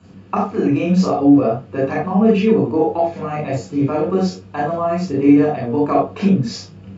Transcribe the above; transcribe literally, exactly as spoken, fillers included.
After the games are over, the technology will go offline as developers analyze the data and work out kinks.